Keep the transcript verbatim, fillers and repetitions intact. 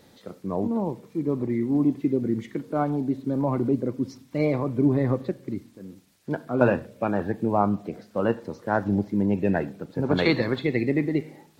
škrtnout. No, při dobrý vůli, při dobrým škrtání bychom mohli být trochu z tého druhého před Kristem. No, ale, ale pane, řeknu vám, těch sto let, co schází, musíme někde najít. To no počkejte, nejde. počkejte, kdyby byli